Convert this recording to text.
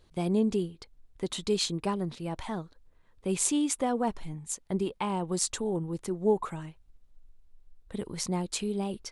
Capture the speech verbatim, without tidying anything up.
Then indeed, the tradition gallantly upheld, they seized their weapons and the air was torn with the war cry. But it was now too late.